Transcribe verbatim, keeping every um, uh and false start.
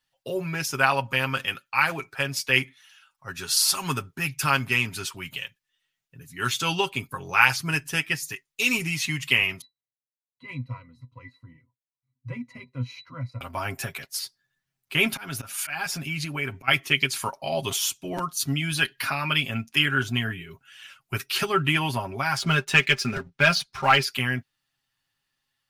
Ole Miss at Alabama, and Iowa at Penn State are just some of the big-time games this weekend. And if you're still looking for last-minute tickets to any of these huge games, Game Time is the place for you. They take the stress out of buying tickets. Game Time is the fast and easy way to buy tickets for all the sports, music, comedy, and theaters near you. With killer deals on last-minute tickets and their best price guarantee.